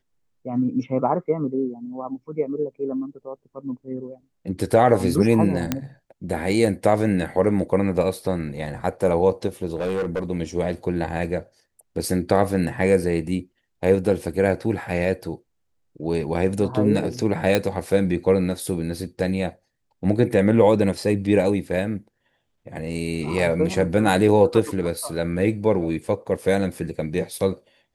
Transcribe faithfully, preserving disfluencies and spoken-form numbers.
يعني مش هيبقى عارف يعمل ايه. يعني هو المفروض يعمل لك ايه لما انت تقعد تقارنه بغيره يعني؟ انت ما تعرف يا عندوش زميلي حاجه ان يعملها. ده حقيقة، انت تعرف ان حوار المقارنة ده اصلا يعني حتى لو هو الطفل صغير برضه مش واعي لكل حاجة، بس انت تعرف ان حاجة زي دي هيفضل فاكرها طول حياته، و- وهيفضل ده طول حقيقي. طول حياته حرفيا بيقارن نفسه بالناس التانية، وممكن تعمل له عقدة نفسية كبيرة قوي، فاهم؟ يعني هي حرفيا مش هتبان عليه وهو طفل، بس بتأثر. لما يكبر ويفكر فعلا في اللي كان بيحصل